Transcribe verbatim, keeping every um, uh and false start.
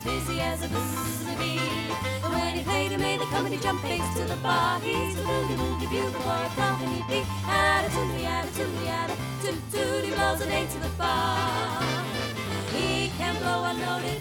busy as a bee. And when he played, he made the company jump face to the bar. He's a boogie woogie bugle boy, company B. Add a tooty, add a tooty, add a toot toot. He blows an eight to the bar. He can blow a note.